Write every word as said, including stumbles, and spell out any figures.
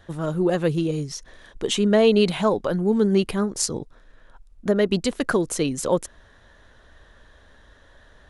of her, whoever he is, but she may need help and womanly counsel. There may be difficulties or